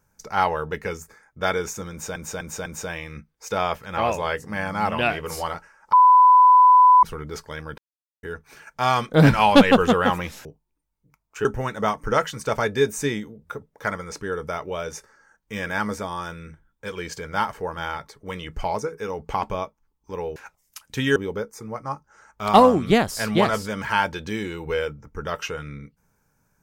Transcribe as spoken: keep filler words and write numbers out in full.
hour because that is some insane, insane, insane stuff. And I oh, was like, man, I don't nuts. even want to. Sort of disclaimer here. Um, and all neighbors around me. Your point about production stuff, I did see kind of in the spirit of that was in Amazon, at least in that format, when you pause it, it'll pop up little two year wheel bits and whatnot. Um, oh, yes. And yes. one of them had to do with the production